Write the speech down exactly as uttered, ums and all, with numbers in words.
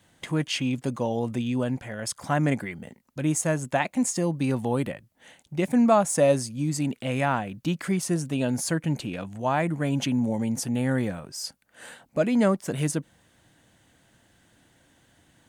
to achieve the goal of the U N Paris Climate Agreement, but he says that can still be avoided. Diffenbaugh says using A I decreases the uncertainty of wide-ranging warming scenarios, but he notes that his